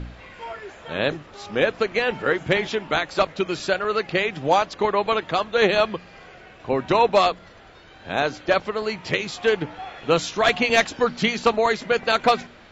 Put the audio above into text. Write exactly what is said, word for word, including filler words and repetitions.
And Smith again, very patient, backs up to the center of the cage, wants Cordoba to come to him. Cordoba has definitely tasted the striking expertise of Maury Smith. Now comes